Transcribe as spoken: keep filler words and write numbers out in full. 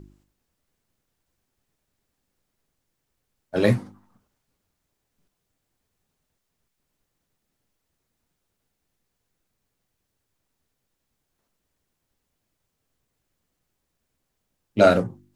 ¿Vale? Claro.